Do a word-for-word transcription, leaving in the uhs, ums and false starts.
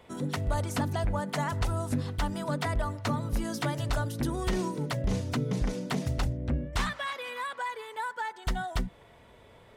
Body soft like waterproof. I mean water don't confuse when it comes to you. Nobody, nobody, nobody know.